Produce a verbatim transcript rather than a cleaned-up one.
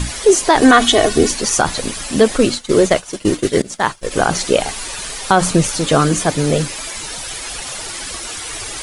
"Is that matter of Mister Sutton, the priest who was executed in Stafford last year?" asked Mister John suddenly.